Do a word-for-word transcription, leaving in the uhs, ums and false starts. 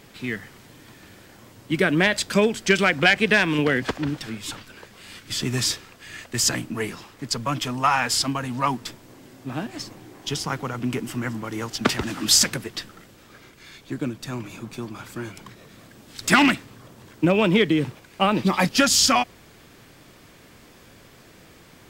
Here. You got matched coats just like Blackie Diamond wears. Let me tell you something. You see this? This ain't real. It's a bunch of lies somebody wrote. Lies? Just like what I've been getting from everybody else in town, and I'm sick of it. You're gonna tell me who killed my friend. Tell me! No one here did. Honest. No, I just saw...